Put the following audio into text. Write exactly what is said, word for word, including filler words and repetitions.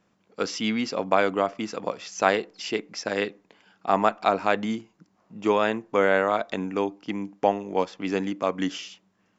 a series of biographies about Syed Sheikh Syed Ahmad Al Hadi Joan Pereira and Low Kim Pong was recently published